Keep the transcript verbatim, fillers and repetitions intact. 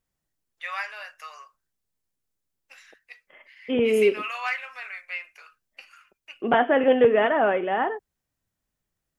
Yo bailo de todo. Y si no ¿Y lo bailo, me lo invento. vas a algún lugar a bailar?